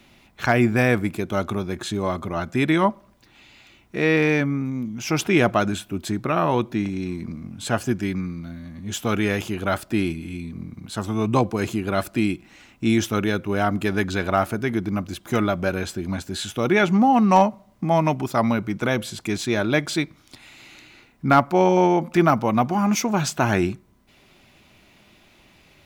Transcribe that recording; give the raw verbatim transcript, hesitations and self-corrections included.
χαϊδεύει και το ακροδεξιό ακροατήριο. Ε, σωστή η απάντηση του Τσίπρα ότι σε αυτή την ιστορία έχει γραφτεί, σε αυτόν τον τόπο έχει γραφτεί η ιστορία του ΕΑΜ και δεν ξεγράφεται και ότι είναι από τις πιο λαμπερές στιγμές της ιστορίας. Μόνο, μόνο που θα μου επιτρέψεις και εσύ, Αλέξη, να πω, τι να πω, να πω αν σου βαστάει